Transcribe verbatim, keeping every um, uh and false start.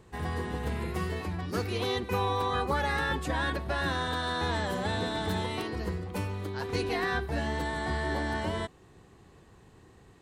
Looking for what I'm trying to find. I think I found